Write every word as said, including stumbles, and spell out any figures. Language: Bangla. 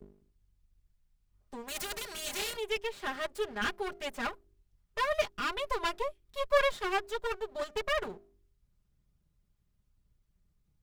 তুমি যদি নিজেই নিজেকে সাহায্য না করতে চাও, তাহলে আমি তোমাকে কি করে সাহায্য করব বলতে পারো?